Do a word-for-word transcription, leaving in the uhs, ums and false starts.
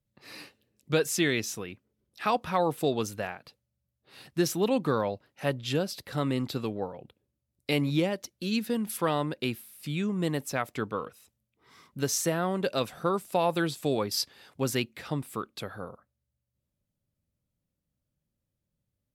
But seriously, how powerful was that? This little girl had just come into the world, and yet even from a few minutes after birth, the sound of her father's voice was a comfort to her.